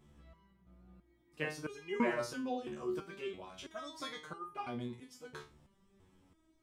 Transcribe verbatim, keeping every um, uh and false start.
Okay, so there's a new mana symbol in Oath of the Gatewatcher. It kind of looks like a curved diamond. It's the